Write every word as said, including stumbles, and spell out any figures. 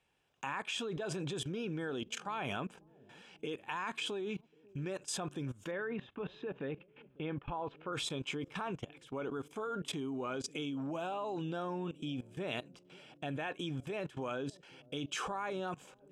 actually doesn't just mean merely triumph. It actually meant something very specific in Paul's first century context. What it referred to was a well-known event, and that event was a triumph